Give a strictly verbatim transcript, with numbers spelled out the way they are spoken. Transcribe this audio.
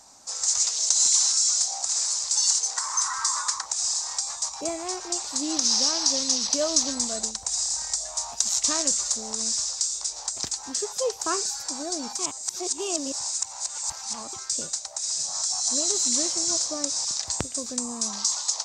Yeah, that makes these zombies kill somebody. It's kind of cool. You should say fast really fast. That game is hot pit. I mean, this version looks like people going around.